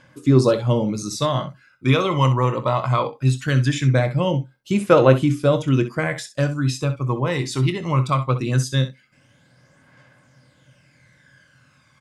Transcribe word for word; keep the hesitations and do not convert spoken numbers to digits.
Feels Like Home is the song. The other one wrote about how his transition back home, he felt like he fell through the cracks every step of the way. So he didn't want to talk about the incident.